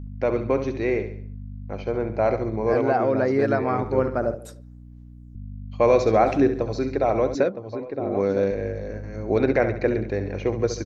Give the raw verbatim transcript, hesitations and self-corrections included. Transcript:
طب البادجت ايه؟ عشان انت عارف الموضوع ده لا، برضه بالنسبه لي قليلة مع مهم جوه قوي. البلد. خلاص ابعت لي التفاصيل كده على الواتساب و... ونرجع نتكلم تاني اشوف بس